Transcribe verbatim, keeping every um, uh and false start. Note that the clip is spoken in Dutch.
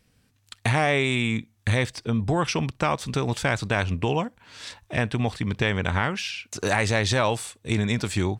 Hij heeft een borgsom betaald van tweehonderdvijftigduizend dollar. En toen mocht hij meteen weer naar huis. Hij zei zelf in een interview...